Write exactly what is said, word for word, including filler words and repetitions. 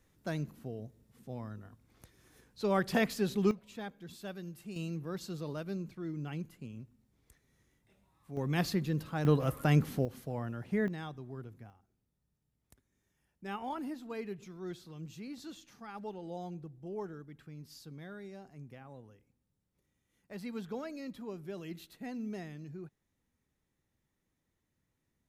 thankful foreigner. So our text is Luke chapter seventeen, verses eleven through nineteen, for a message entitled A Thankful Foreigner. Hear now the word of God. Now on his way to Jerusalem, Jesus traveled along the border between Samaria and Galilee. As he was going into a village, ten men who